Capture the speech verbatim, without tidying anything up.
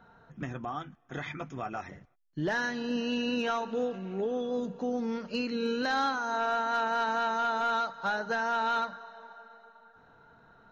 मेहरबान रहमत वाला है। लन यदुर्रुकुम इल्ला अज़ा,